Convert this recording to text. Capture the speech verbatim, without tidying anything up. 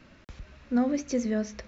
новости звезд